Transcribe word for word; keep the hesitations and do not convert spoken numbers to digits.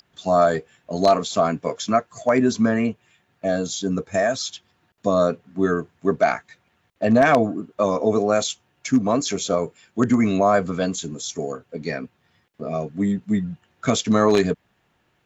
supply a lot of signed books. Not quite as many as in the past, but we're we're back. And now, uh, over the last two months or so, we're doing live events in the store again. Uh, we we customarily have